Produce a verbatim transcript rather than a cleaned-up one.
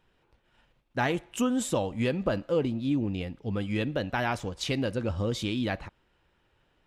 来遵守原本二零一五年我们原本大家所签的这个核协议来谈。